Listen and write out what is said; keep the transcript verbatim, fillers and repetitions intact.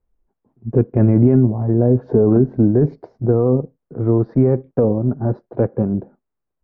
The Canadian Wildlife Service lists the roseate tern as threatened.